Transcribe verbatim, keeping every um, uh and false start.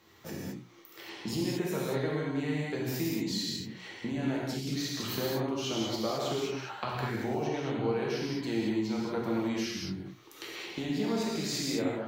Γίνεται, θα λέγαμε, μια υπενθύμηση, μια ανακύκληση του θέματος της Αναστάσεως, ακριβώς για να μπορέσουμε και εμείς να το κατανοήσουμε. Η Αγία μας Εκκλησία